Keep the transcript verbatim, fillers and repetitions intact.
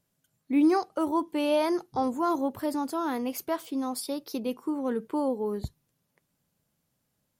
L'Union européenne envoie un représentant et un expert financier qui découvrent le pot aux roses.